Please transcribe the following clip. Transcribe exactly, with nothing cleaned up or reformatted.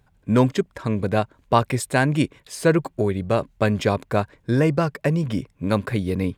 ꯅꯣꯡꯆꯨꯞ ꯊꯪꯕꯗ ꯄꯥꯀꯤꯁꯇꯥꯟꯒꯤ ꯁꯔꯨꯛ ꯑꯣꯏꯔꯤꯕ ꯄꯟꯖꯥꯕꯀ ꯂꯩꯕꯥꯛ ꯑꯅꯤꯒꯤ ꯉꯝꯈꯩ ꯌꯦꯟꯅꯩ꯫